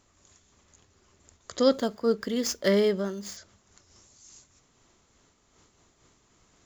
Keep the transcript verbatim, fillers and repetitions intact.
кто такой крис эванс